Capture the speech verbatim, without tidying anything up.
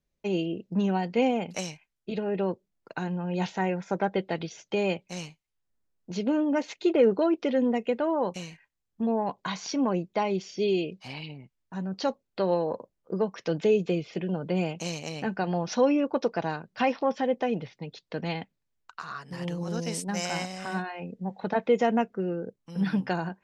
い庭で、ええ、いろいろ、あの、野菜を育てたりして、ええ、自分が好きで動いてるんだけど、ええ、もう足も痛いし、ええ、あの、ちょっと動くとゼイゼイするので、ええ、なんかもうそういうことから解放されたいんですね、きっとね。ああ、うなるほどでーん、すなんか、ね。はい。もう戸建てじゃなく、うん。なんか、